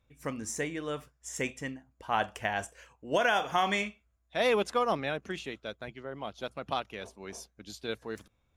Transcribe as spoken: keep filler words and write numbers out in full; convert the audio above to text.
from the Say You Love Satan podcast. What up, homie? Hey, what's going on, man? I appreciate that. Thank you very much. That's my podcast voice. I just did it for you.